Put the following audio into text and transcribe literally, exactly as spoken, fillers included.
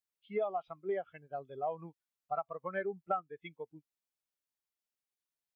guía a la Asamblea General de la ONU para proponer un plan de cinco puntos